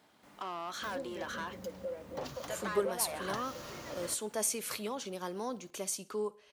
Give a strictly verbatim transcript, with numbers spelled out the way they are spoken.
Football masculin euh, sont assez friands généralement du classico